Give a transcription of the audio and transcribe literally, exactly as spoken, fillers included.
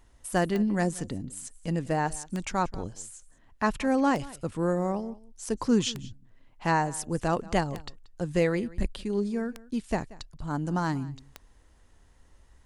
sudden residence in a vast metropolis, after a life of rural seclusion, has, without doubt, a very peculiar effect upon the mind.